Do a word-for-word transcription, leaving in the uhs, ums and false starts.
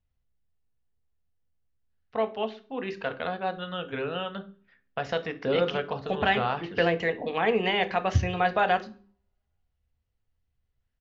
Proposto por isso, cara. O cara vai ganhando a grana, vai se É atentando, que vai cortando os comprar em- gastos. pela internet online, né, acaba sendo mais barato